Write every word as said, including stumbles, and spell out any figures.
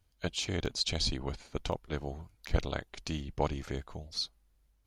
It shared its chassis with the top-level Cadillac D body vehicles.